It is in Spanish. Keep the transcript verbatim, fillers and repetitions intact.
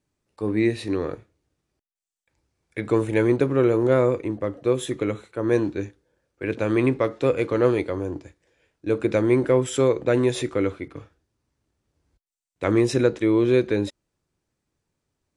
COVID diecinueve. El confinamiento prolongado impactó psicológicamente, pero también impactó económicamente, lo que también causó daños psicológicos. También se le atribuye tensión